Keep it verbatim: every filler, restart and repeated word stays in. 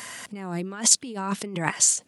Now I must be off and dress.